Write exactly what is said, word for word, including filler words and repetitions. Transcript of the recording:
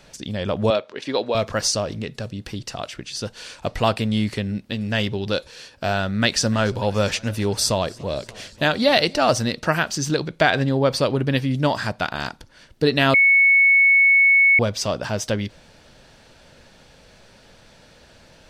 you know, like Word, if you've got a WordPress site, you can get W P Touch, which is a, a plugin you can enable that um, makes a mobile version of your site work. Now, yeah, it does, and it perhaps is a little bit better than your website would have been if you'd not had that app. But it now website that has W P